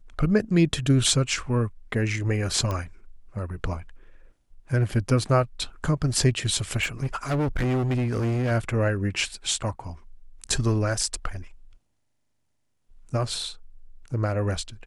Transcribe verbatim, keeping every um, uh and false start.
"Permit me to do such work as you may assign," I replied, "and if it does not compensate you sufficiently, I will pay you immediately after I reach Stockholm, to the last penny." Thus the matter rested.